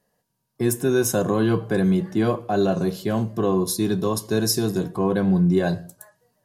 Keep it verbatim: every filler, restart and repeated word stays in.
Este desarrollo permitió a la región producir dos tercios del cobre mundial.